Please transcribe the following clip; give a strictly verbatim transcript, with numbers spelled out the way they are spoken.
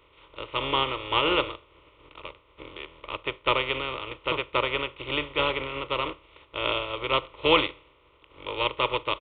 සම්මාන මල්ලම අර අතෙත් අරගෙන අනිත් අතෙත් අරගෙන කිහිලිත් ගහගෙන යන තරම් විරාට් කොහ්ලි වාර්තාපොත